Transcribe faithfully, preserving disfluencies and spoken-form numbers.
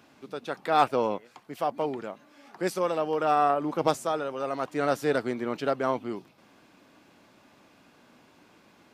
Tutto acciaccato, mi fa paura. Questo ora lavora Luca Passalle, lavora dalla mattina alla sera, quindi non ce l'abbiamo più.